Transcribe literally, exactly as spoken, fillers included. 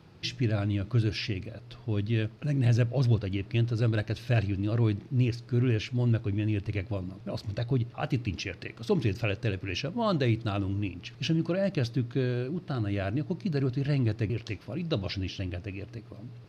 inspirálni a közösséget, hogy a legnehezebb az volt egyébként az embereket felhívni arra, hogy nézd körül, és mondd meg, hogy milyen értékek vannak. Mert azt mondták, hogy hát itt nincs érték. A szomszéd felett településen van, de itt nálunk nincs. És amikor elkezdtük utána járni, akkor kiderült, hogy rengeteg érték van. Itt Dabason is rengeteg érték van.